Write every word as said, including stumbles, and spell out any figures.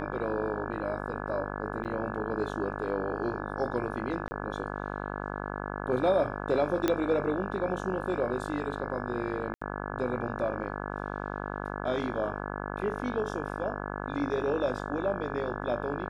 Pero mira, he acertado, he tenido un poco de suerte o, o, o conocimiento, no sé. Pues nada, te lanzo a ti la primera pregunta y vamos uno cero, a ver si eres capaz de, de remontarme. Ahí va. ¿Qué filósofa lideró la escuela neoplatónica